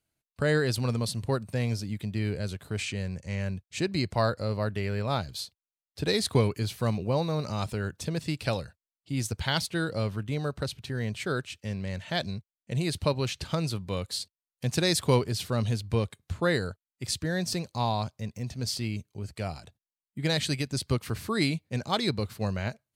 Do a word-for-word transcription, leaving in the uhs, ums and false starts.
Prayer is one of the most important things that you can do as a Christian and should be a part of our daily lives. Today's quote is from well-known author Timothy Keller. He's the pastor of Redeemer Presbyterian Church in Manhattan, and he has published tons of books. And today's quote is from his book, Prayer, Experiencing Awe and Intimacy with God. You can actually get this book for free in audiobook format